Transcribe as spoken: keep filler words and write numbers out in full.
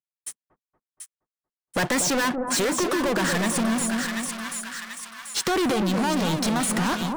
私は中国語が話せます。一人で日本へ行きますか？